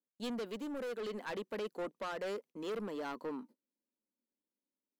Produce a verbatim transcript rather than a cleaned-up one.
இந்த விதிமுறைகளின் அடிப்படை கோட்பாடு நேர்மையாகும்.